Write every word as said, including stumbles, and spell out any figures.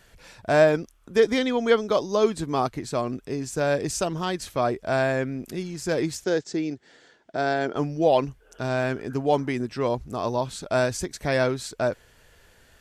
Um, the the only one we haven't got loads of markets on is uh, is Sam Hyde's fight. Um, he's uh, he's thirteen um, and one. Um, the one being the draw, not a loss. Uh, six K Os. Uh,